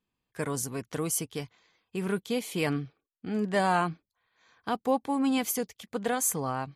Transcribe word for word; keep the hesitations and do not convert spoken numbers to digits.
розовые трусики и в руке фен. Да, а попа у меня все-таки подросла.